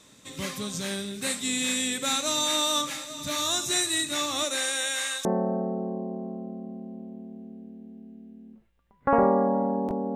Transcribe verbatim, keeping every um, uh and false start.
با تو زندگی برام تازه دیداره.